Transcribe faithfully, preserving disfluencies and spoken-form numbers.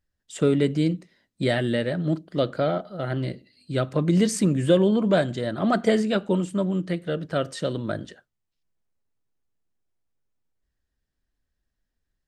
söylediğin yerlere mutlaka hani yapabilirsin. Güzel olur bence yani. Ama tezgah konusunda bunu tekrar bir tartışalım bence.